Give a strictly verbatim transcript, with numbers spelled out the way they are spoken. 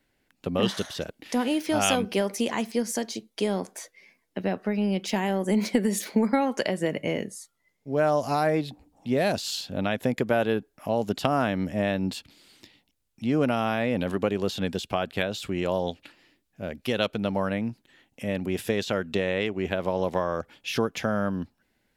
the most upset. Don't you feel um, so guilty? I feel such guilt about bringing a child into this world as it is. Well, I, yes. And I think about it all the time. And you and I and everybody listening to this podcast, we all uh, get up in the morning and we face our day. We have all of our short-term